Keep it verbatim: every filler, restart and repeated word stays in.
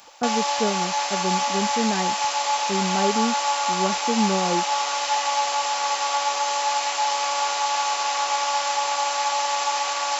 of the stillness of the winter night, a mighty rushing noise.